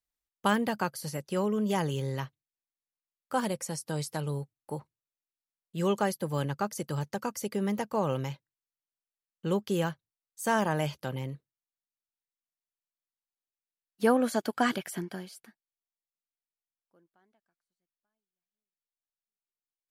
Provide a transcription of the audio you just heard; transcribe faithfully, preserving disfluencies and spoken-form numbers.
Panda-kaksoset joulun jäljillä. kahdeksastoista luukku. Julkaistu vuonna kaksituhattakaksikymmentäkolme. Lukija Saara Lehtonen. Joulusatu kahdeksantoista.